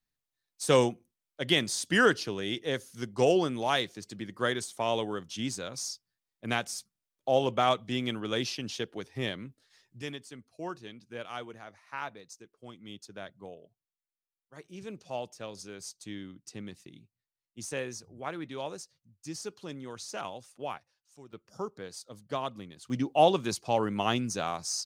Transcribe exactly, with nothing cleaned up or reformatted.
So again, spiritually, if the goal in life is to be the greatest follower of Jesus, and that's all about being in relationship with him, then it's important that I would have habits that point me to that goal, right? Even Paul tells this to Timothy. He says, why do we do all this? Discipline yourself. Why? For the purpose of godliness. We do all of this, Paul reminds us,